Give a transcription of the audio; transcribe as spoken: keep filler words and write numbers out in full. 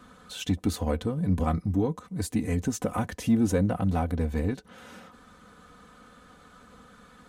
Es steht bis heute in Brandenburg, ist die älteste aktive Sendeanlage der Welt.